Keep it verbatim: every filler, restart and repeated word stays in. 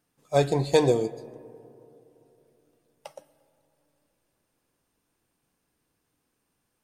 I can handle it.